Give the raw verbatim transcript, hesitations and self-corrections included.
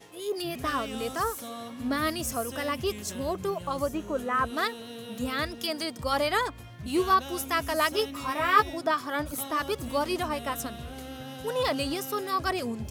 यी नेताहरूले त मानिसहरूका लागि छोटो अवधिको लाभमा ध्यान केन्द्रित गरेर युवा पुस्ताका लागि खराब उदाहरण स्थापित गरिरहेका छन्। उनीहरूले यसो नगरे हुन्थ्यो।